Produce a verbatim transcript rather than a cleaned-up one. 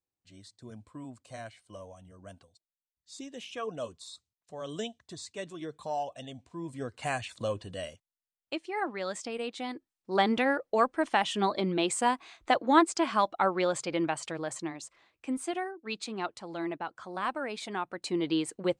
to improve cash flow on your rentals. See the show notes for a link to schedule your call and improve your cash flow today. If you're a real estate agent, lender, or professional in Mesa that wants to help our real estate investor listeners, consider reaching out to learn about collaboration opportunities with